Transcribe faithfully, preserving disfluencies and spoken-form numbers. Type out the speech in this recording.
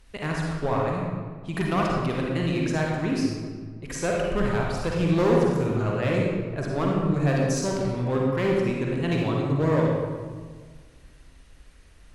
Asked why, he could not have given any exact reason, except perhaps that he loathed the valet as one who had insulted him more gravely than anyone in the world.